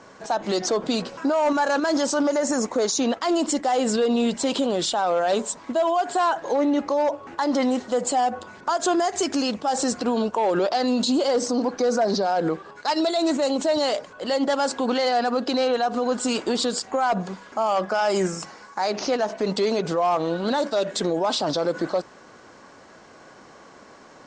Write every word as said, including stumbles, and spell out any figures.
Up the topic. No, Maramanja, so this is question. I need to guys when you're taking a shower, right? The water when you go underneath the tap, automatically it passes through mkolo. And yes, ngukeza njalo. And melengi ngithenge lento abasigugulele nabokinelo lapho ukuthi we should scrub. Oh guys, I feel I've been doing it wrong. I thought to wash njalo because